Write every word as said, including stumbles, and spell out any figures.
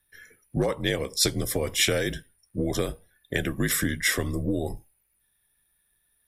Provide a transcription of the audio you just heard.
Right now it signified shade, water, and a refuge from the war.